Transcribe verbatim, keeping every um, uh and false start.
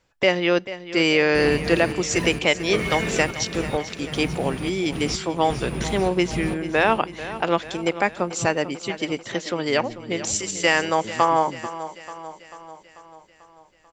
période des, euh, de la poussée des canines, donc c'est un petit peu compliqué pour lui. Il est souvent de très mauvaise humeur, alors qu'il n'est pas comme ça d'habitude. Il est très souriant, même si c'est un enfant.